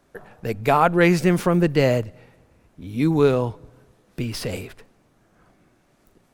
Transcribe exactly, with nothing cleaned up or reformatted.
that God raised him from the dead, you will be saved.